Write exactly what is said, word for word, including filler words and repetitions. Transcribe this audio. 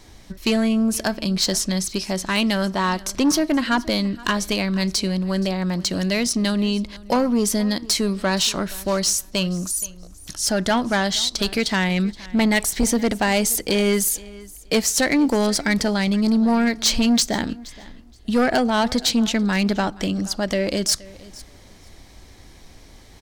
feelings of anxiousness, because I know that things are going to happen as they are meant to and when they are meant to, and there's no need or reason to rush or force things. So don't rush, take your time. My next piece of advice is, if certain goals aren't aligning anymore, change them. You're allowed to change your mind about things, whether it's